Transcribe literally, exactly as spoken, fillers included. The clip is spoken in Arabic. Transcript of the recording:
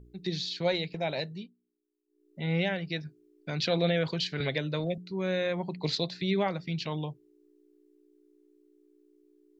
منتج شويه كده على قدي. آه، يعني كده. فان شاء الله ناوي اخش في المجال دوت و- واخد كورسات فيه واعلى فيه ان شاء الله.